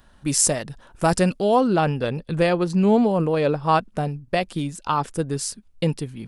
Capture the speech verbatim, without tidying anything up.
be said that in all London there was no more loyal heart than Becky's after this interview.